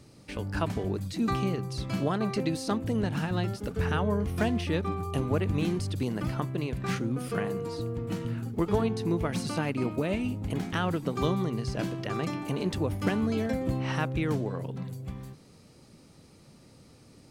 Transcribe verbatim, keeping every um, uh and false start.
couple with two kids, wanting to do something that highlights the power of friendship and what it means to be in the company of true friends. We're going to move our society away and out of the loneliness epidemic and into a friendlier, happier world.